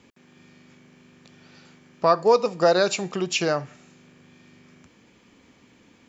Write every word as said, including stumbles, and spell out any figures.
погода в горячем ключе